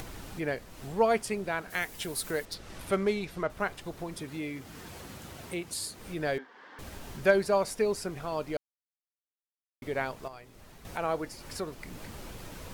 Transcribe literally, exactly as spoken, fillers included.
you know, writing that actual script, for me, from a practical point of view, it's, you know, those are still some hard yards, good outline, and I would sort of